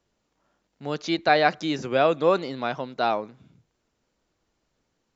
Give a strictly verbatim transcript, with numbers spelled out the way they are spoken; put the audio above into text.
Mochi Taiyaki is well known in my hometown